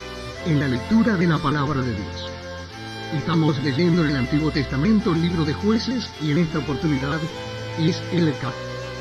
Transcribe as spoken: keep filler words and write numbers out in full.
En la lectura de la palabra de Dios. Estamos leyendo en el Antiguo Testamento el libro de Jueces, y en esta oportunidad es el Ecad.